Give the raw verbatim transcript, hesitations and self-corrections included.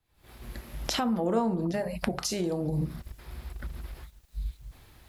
참 어려운 문제네, 복지 이런 건.